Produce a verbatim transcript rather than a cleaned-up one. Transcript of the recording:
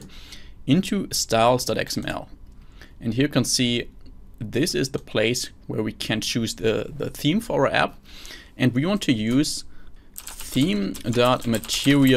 into styles dot X M L. And here you can see this is the place where we can choose the, the theme for our app. And we want to use theme dot material